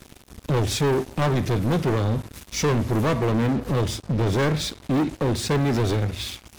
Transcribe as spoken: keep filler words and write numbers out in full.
El seu hàbitat natural són probablement els deserts i els semideserts.